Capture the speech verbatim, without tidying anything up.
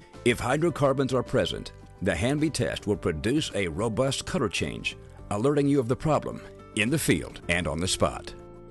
If hydrocarbons are present, the Hanby test will produce a robust color change, alerting you of the problem in the field and on the spot.